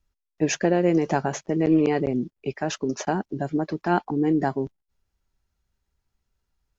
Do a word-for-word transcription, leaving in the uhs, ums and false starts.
Euskararen eta gaztelaniaren ikaskuntza bermatuta omen dago.